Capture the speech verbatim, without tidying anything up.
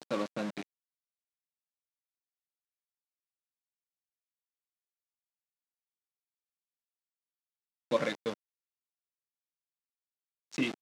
bastante. Correcto. Sí,